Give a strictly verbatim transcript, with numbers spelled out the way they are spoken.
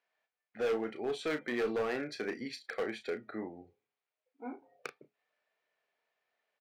There would also be a line to the east coast at Goole. Hmm?